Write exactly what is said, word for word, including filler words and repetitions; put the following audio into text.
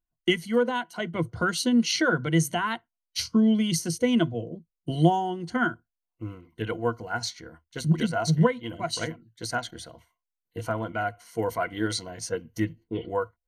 if you're that type of person, sure, but is that truly sustainable long term? Mm. Did it work last year? Just just ask. Great you know, question. Right? Just ask yourself. If I went back four or five years and I said, did it work